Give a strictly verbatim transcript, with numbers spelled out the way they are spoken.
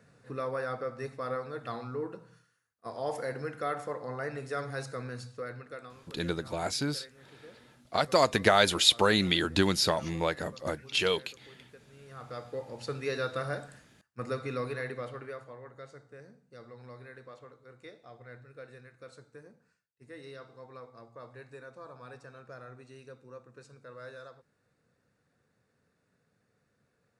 खुला हुआ, यहाँ पे आप देख पा रहे होंगे download of admit card for online exam has commenced. तो admit card download into the classes. I thought the guys were spraying me or doing something like a, a joke. यहाँ पे आपको ऑप्शन दिया जाता है, मतलब कि लॉगिन आईडी पासवर्ड भी आप फॉरवर्ड कर सकते हैं, या आप लोग लॉगिन आईडी पासवर्ड करके आप अपना एडमिट कार्ड जनरेट कर सकते हैं। ठीक है, यही आपको आपको अपडेट देना था और हमारे चैनल पर आरआरबी जेईई का पूरा प्रिपरेशन करवाया जा रहा है।